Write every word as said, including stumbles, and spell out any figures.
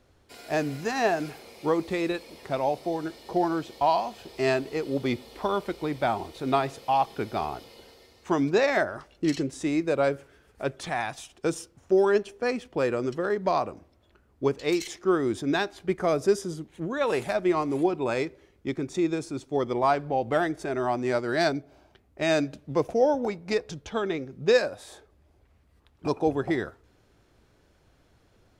and then rotate it, cut all four corners off, and it will be perfectly balanced, a nice octagon. From there, you can see that I've attached a four inch faceplate on the very bottom with eight screws, and that's because this is really heavy on the wood lathe. You can see this is for the live ball bearing center on the other end. And before we get to turning this, look over here.